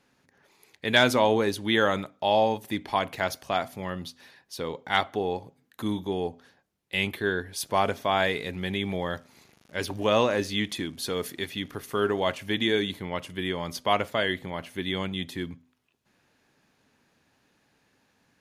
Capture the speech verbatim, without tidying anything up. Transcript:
And as always, we are on all of the podcast platforms. So Apple, Google, Anchor, Spotify, and many more, as well as YouTube. So if, if you prefer to watch video, you can watch video on Spotify or you can watch video on YouTube.